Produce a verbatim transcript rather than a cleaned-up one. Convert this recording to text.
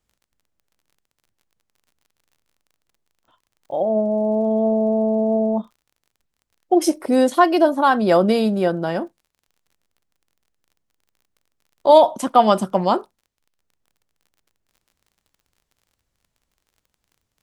어, 혹시 그 사귀던 사람이 연예인이었나요? 어, 잠깐만, 잠깐만.